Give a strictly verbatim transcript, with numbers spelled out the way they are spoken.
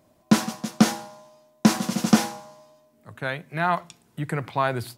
Okay, now you can apply this